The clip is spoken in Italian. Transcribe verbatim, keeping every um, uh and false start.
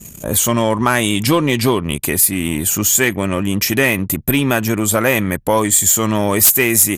Eh, sono ormai giorni e giorni che si susseguono gli incidenti, prima a Gerusalemme, poi si sono estesi